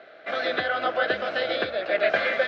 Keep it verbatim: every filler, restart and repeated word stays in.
Su dinero no puede conseguir, que te sirve.